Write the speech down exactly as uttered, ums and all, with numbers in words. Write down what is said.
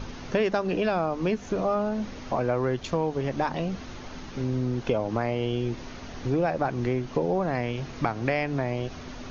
Thế thì tao nghĩ là mix giữa gọi là retro và hiện đại ấy. Uhm, kiểu mày giữ lại bàn ghế gỗ này, bảng đen này,